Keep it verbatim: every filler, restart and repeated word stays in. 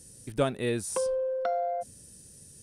we've done is